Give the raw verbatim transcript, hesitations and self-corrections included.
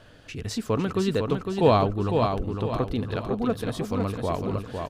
Si forma il cosiddetto coagulo, coagulo, proteine della popolazione, si forma il coagulo.